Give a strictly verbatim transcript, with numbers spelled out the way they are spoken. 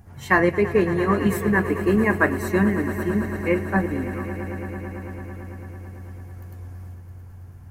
Ya de pequeño hizo una pequeña aparición en el film El Padrino.